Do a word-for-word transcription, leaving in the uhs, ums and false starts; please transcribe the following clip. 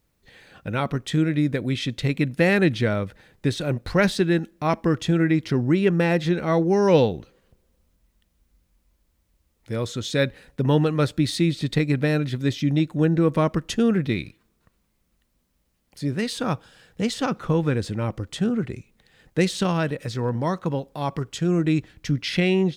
An opportunity that we should take advantage of, this unprecedented opportunity to reimagine our world. They also said the moment must be seized to take advantage of this unique window of opportunity. See, they saw, they saw COVID as an opportunity. They saw it as a remarkable opportunity to change